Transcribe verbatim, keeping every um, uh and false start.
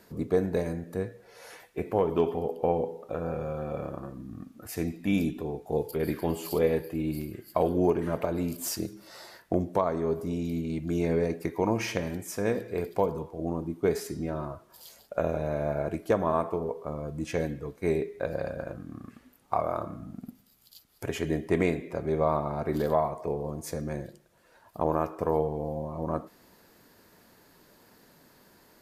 dipendente, e poi dopo ho eh, sentito co- per i consueti auguri natalizi un paio di mie vecchie conoscenze, e poi dopo uno di questi mi ha eh, richiamato eh, dicendo che eh, aveva, precedentemente aveva rilevato insieme a un altro, a un altro